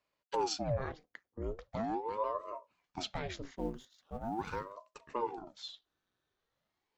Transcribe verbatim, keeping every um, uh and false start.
The cinematic will do. The special forces have helped the trolls.